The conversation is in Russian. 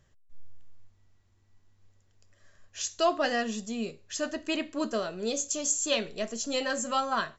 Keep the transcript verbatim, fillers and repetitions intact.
что подожди что то перепутала мне сейчас семь я точнее назвала